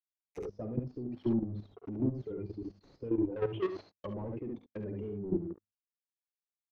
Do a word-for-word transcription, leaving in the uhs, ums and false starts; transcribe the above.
for seven Foods Food Services study launches, a market, and a game move.